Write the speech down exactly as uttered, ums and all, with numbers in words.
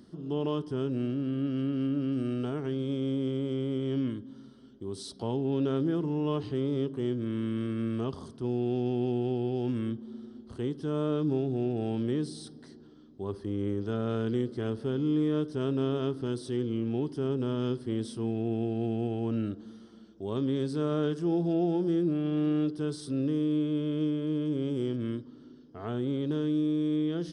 حضرة النعيم يسقون من رحيق مختوم ختامه مسك وفي ذلك فليتنافس المتنافسون ومزاجه من تسنيم عينا